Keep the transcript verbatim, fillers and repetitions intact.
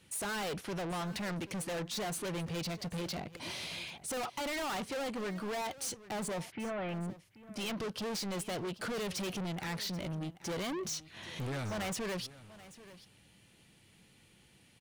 side for the long term because they're just living paycheck to paycheck. So I don't know, I feel like regret as a feeling, the implication is that we could have taken an action and we didn't. Yeah. When I sort of